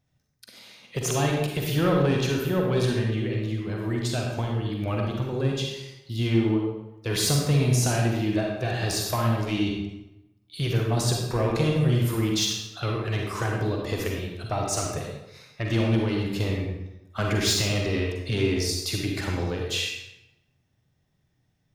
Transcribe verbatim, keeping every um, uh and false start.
It's like if you're a lich or if you're a wizard and you and you have reached that point where you want to become a lich, you there's something inside of you that that has finally either must have broken or you've reached a, an incredible epiphany about something. And the only way you can understand it is to become a lich.